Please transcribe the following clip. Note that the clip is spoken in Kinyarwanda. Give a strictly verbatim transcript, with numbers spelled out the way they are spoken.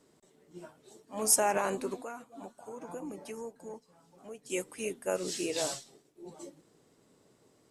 muzarandurwa mukurwe mu gihugu mugiye kwigarurira